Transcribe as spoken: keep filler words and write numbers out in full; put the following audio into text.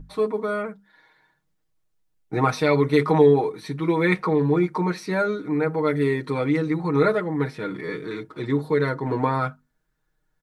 su época demasiado, porque es como, si tú lo ves como muy comercial, en una época que todavía el dibujo no era tan comercial, el, el- el dibujo era como más,